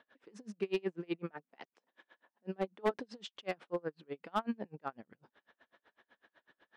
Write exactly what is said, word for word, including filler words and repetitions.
If it's as gay as Lady Macbeth, and my daughter's as cheerful as Regan and Goneril.